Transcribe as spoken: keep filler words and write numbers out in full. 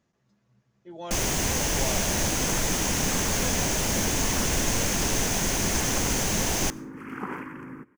He wanted to